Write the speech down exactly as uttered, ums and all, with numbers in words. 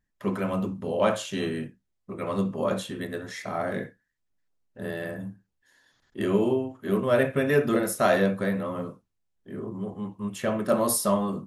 programando bot, programando bot, vendendo char. Eu, eu não era empreendedor nessa época aí, não. Eu, eu não, não não tinha muita noção